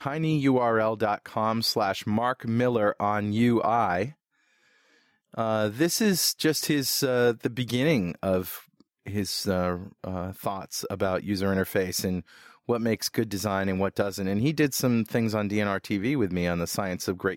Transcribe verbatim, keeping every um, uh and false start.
tinyurl.com slash Mark Miller on U I. Uh, this is just his uh, the beginning of his uh, uh, thoughts about user interface and what makes good design and what doesn't. And he did some things on D N R T V with me on the science of great